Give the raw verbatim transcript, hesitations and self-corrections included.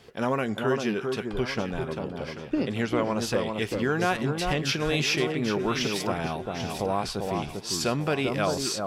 And I want to encourage you to, to push on that a little bit. And here's what I want to say. If you're not intentionally shaping your worship style and philosophy, somebody else